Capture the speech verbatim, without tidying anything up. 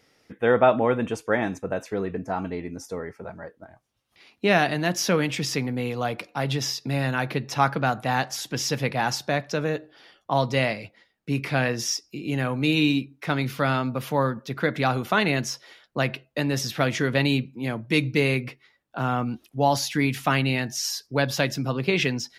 they're about more than just brands, but that's really been dominating the story for them right now. Yeah. And that's so interesting to me. Like, I just, man, I could talk about that specific aspect of it all day because, you know, me coming from before Decrypt Yahoo Finance, like, and this is probably true of any, you know, big, big um, Wall Street finance websites and publications,